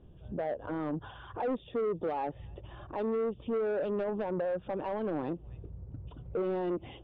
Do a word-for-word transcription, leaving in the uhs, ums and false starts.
But um, I was truly blessed. I moved here in November from Illinois, and